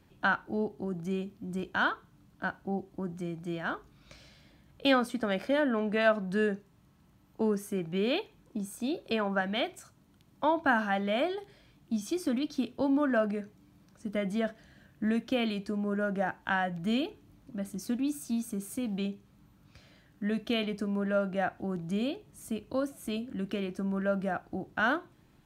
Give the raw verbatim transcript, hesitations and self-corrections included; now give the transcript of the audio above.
A, O, O, D, D, A. A, O, O, D, D, A. Et ensuite, on va écrire longueur de O, C, B, ici. Et on va mettre en parallèle, ici, celui qui est homologue. C'est-à-dire, lequel est homologue à A D, ben c'est celui-ci, c'est C B. Lequel est homologue à O D, c'est O C. Lequel est homologue à O A,